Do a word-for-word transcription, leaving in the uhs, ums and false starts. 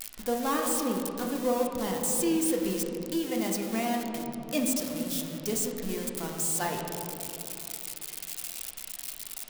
The last leaf of the road plant seized the beast even as he ran, and instantly she disappeared from sight.